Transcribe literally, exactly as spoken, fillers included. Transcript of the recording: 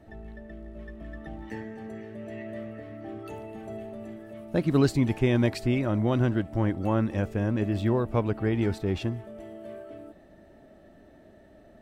Thank you for listening to K M X T on one hundred point one F M. It is your public radio station.